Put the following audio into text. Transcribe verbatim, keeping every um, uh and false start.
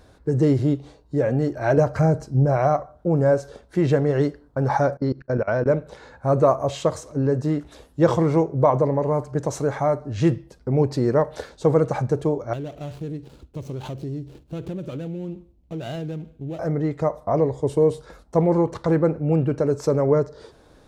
لديه يعني علاقات مع أناس في جميع أنحاء العالم. هذا الشخص الذي يخرج بعض المرات بتصريحات جد مثيرة، سوف نتحدث على آخر تصريحاته. فكما تعلمون العالم وأمريكا على الخصوص تمر تقريبا منذ ثلاث سنوات